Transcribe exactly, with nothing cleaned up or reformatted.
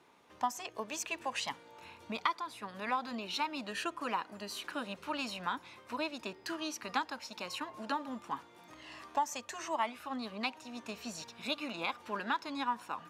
Pensez aux biscuits pour chiens. Mais attention, ne leur donnez jamais de chocolat ou de sucreries pour les humains pour éviter tout risque d'intoxication ou d'embonpoint. Pensez toujours à lui fournir une activité physique régulière pour le maintenir en forme.